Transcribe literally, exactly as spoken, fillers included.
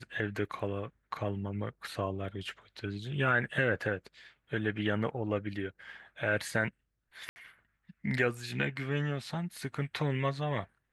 evde kala, kalmamı sağlar üç boyutlu yazıcı. Yani evet, evet, öyle bir yanı olabiliyor. Eğer sen yazıcına güveniyorsan sıkıntı olmaz ama